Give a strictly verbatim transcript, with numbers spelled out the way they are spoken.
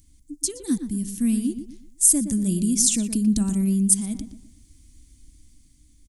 "Do not be afraid," said the lady, stroking Dotterine's head.